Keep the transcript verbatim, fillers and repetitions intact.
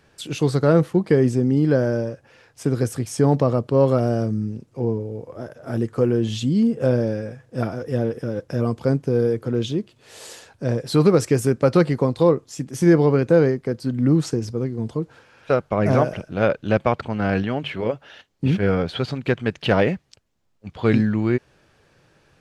Je trouve ça quand même fou qu'ils aient mis la- cette restriction par rapport à, euh, au- à- à l'écologie euh, et à, et à- à l'empreinte euh, écologique. Euh, surtout parce que c'est pas toi qui contrôle. Si, si t'es propriétaire et que tu le loues, c'est c'est pas toi qui contrôle. Ça, par Euh, exemple, là, l'appart qu'on a à Lyon, tu vois, il hmm, fait euh, soixante-quatre mètres carrés. On pourrait le hmm, louer